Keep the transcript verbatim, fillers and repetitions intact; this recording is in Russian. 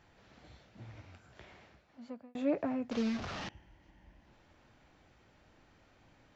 закажи айдринк